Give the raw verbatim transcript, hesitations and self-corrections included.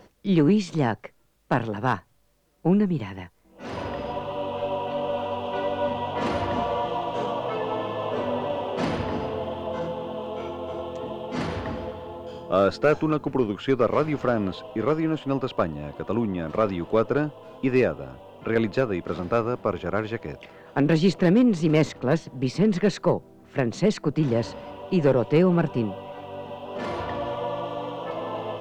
Lluís Llach, Parlavà, una mirada. Ha estat una coproducció de Ràdio France i Ràdio Nacional d'Espanya, Catalunya, Ràdio quatre, ideada, realitzada i presentada per Gerard Jaquet. Enregistraments i mescles, Vicenç Gascó, Francesc Cotillas i Doroteo Martín.